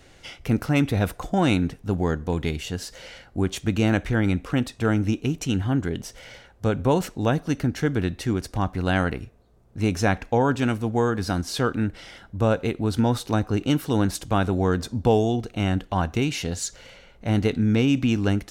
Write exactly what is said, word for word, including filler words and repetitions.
can claim to have coined the word bodacious, which began appearing in print during the eighteen hundreds, but both likely contributed to its popularity. The exact origin of the word is uncertain, but it was most likely influenced by the words bold and audacious, and it may be linked